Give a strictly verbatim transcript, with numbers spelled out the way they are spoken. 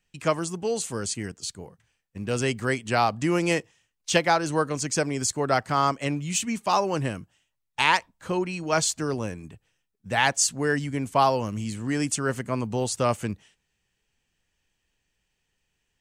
He covers the Bulls for us here at The Score and does a great job doing it. Check out his work on six seventy the score dot com, and you should be following him at Cody Westerland. That's where you can follow him. He's really terrific on the Bull stuff, and